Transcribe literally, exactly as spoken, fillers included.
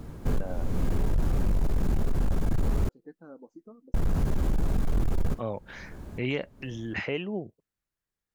فكرتها بسيطه بس. اه، هي الحلو